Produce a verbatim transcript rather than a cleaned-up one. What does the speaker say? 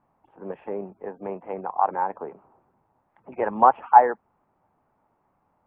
so the machine is maintained automatically. You get a much higher